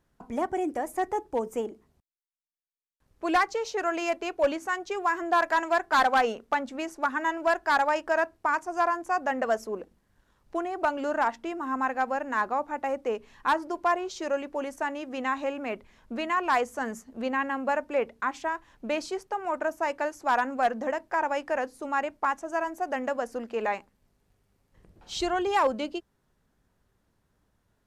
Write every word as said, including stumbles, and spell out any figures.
आपल्यापर्यंत सतत पोहोचेल। पुलाची शिरोली येथे पोलिसांची वाहनधारकांवर कारवाई, पंचवीस वाहनांवर कारवाई करत पाच हजारांचा दंड वसूल। पुणे बंगळूर राष्ट्रीय महामार्गावर नागाव फाटा येथे आज दुपारी शिरोली पोलिसांनी विना हेल्मेट, विना लायसन्स, विना नंबर प्लेट अशा बेशिस्त मोटरसायकल स्वारांवर धडक कारवाई करत सुमारे पाच हजारांचा दंड वसूल केलाय। शिरोली औद्योगिक